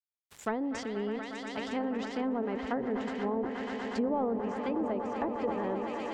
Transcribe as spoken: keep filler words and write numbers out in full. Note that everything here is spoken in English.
friend to me. I can't understand why my partner just won't do all of these things I expect of them.